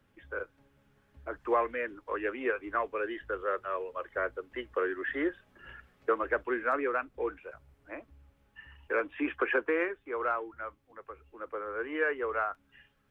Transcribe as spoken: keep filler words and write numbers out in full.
Actualment, o hi havia dinou paradistes en el mercat antic, per dir-ho així, i al mercat provisional hi haurà onze. Eh? Hi haurà sis peixaters, hi haurà una, una, una panaderia, hi haurà